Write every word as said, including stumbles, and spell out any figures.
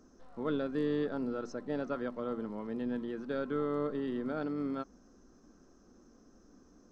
هو الذي أنزل السكينة في قلوب المؤمنين ليزدادوا إيمانا